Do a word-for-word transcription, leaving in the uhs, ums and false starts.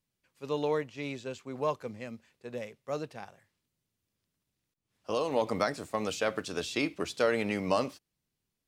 for the Lord Jesus. We welcome him today. Brother Tyler. Hello and welcome back to From the Shepherd to the Sheep. We're starting a new month